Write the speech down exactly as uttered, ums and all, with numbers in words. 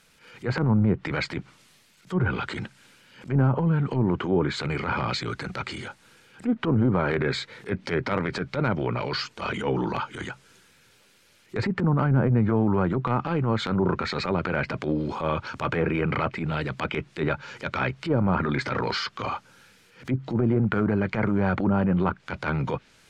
Ja sanon miettivästi, todellakin, minä olen ollut huolissani raha-asioiden takia. Nyt on hyvä edes, ettei tarvitse tänä vuonna ostaa joululahjoja. Ja sitten on aina ennen joulua joka ainoassa nurkassa salaperäistä puuhaa, paperien ratinaa ja paketteja ja kaikkia mahdollista roskaa. Pikkuveljen pöydällä kärryää punainen lakkatanko,